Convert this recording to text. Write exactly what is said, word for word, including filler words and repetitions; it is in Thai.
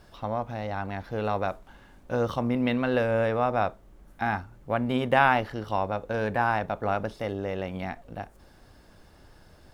คำว่าพยายามไงคือเราแบบเออคอมมิตเมนต์มาเลยว่าแบบอ่ะวันนี้ได้คือขอแบบเออได้แบบร้อยเปอร์เซ็นต์เลยอะไรเงี้ย